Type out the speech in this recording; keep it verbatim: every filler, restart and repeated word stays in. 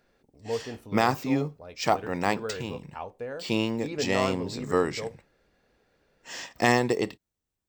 most influential Matthew like, chapter nineteen, out there, King James Version. And it